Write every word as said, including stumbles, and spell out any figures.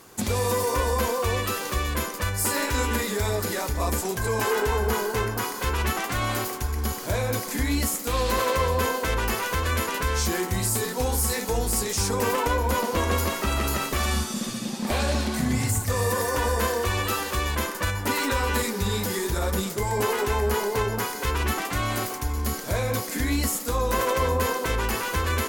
C'est le meilleur, y a pas photo. El Cuisto, chez lui c'est bon, c'est bon, c'est chaud. El Cuisto, il a des milliers d'amigos. El Cuisto.